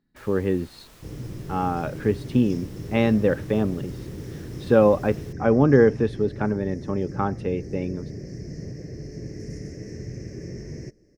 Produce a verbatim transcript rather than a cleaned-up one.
for his uh, for his team and their families. So I I wonder if this was kind of an Antonio Conte thing of